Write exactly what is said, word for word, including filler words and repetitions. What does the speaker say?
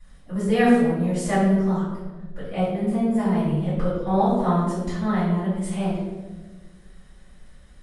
It was therefore near seven o'clock, but Edmund's anxiety had put all thoughts of time out of his head.